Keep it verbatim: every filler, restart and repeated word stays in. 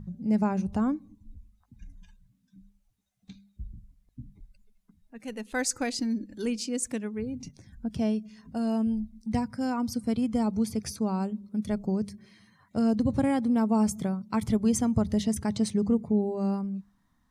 ne va ajuta. Okay, the first question Licia is going to read. Ok. Um, dacă am suferit de abuz sexual în trecut, uh, după părerea dumneavoastră, ar trebui să împărtășesc acest lucru cu uh,